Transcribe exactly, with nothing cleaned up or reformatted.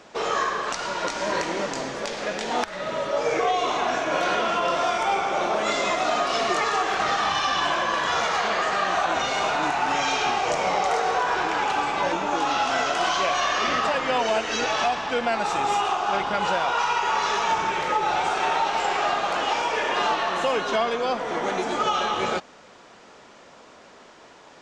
I'll do analysis when it comes out. Sorry, Charlie, what?